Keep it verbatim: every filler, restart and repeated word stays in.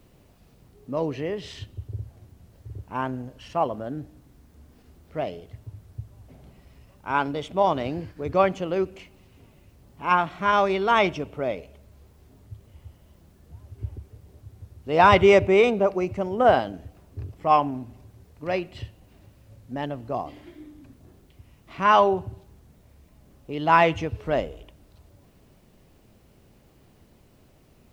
Moses and Solomon prayed. And this morning we're going to look at how Elijah prayed. The idea being that we can learn from great men of God how Elijah prayed.